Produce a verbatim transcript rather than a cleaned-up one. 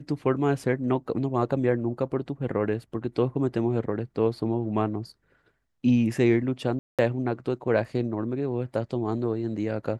tu forma de ser no, ca- no va a cambiar nunca por tus errores, porque todos cometemos errores, todos somos humanos. Y seguir luchando es un acto de coraje enorme que vos estás tomando hoy en día acá.